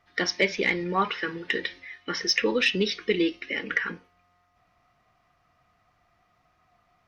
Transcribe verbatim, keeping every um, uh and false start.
dass Bessie einen Mord vermutet, was historisch nicht belegt werden kann.